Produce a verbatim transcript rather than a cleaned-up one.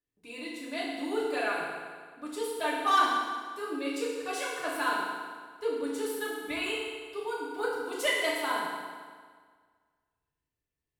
تیرٕ چھُ مےٚ دوٗر کران۔ بہٕ چھُس تڑپان تہٕ مےٚ چھِ خشم کھسان تہٕ بہٕ چھُس نہٕ بیٚیہ تُہنٛد بُتھ وٕچھن یژھان۔